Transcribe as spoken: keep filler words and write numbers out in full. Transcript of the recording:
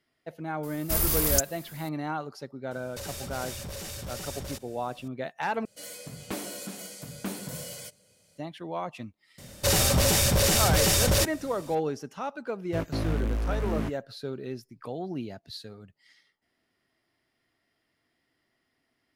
Half an hour in. Everybody, uh, thanks for hanging out. It looks like we got a couple guys, a couple people watching. We got Adam. Thanks for watching. All right, let's get into our goalies. The topic of the episode, or the title of the episode, is the goalie episode.